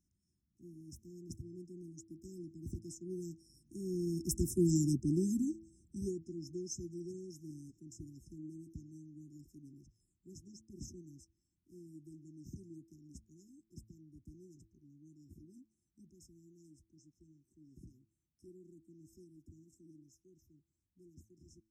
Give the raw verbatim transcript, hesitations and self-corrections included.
Eh, está en este momento en el hospital y parece que su vida eh, está fuera de peligro, y otros dos heridos de consideración leve, también guardias civiles. Las dos personas eh, del domicilio que han disparado están detenidas por la Guardia Civil y pasarán a disposición judicial. Quiero reconocer el trabajo y el esfuerzo de las fuerzas